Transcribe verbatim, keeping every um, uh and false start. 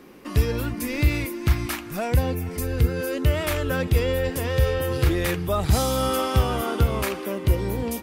दिल भी धड़कने लगे हैं ये बहारों का दिल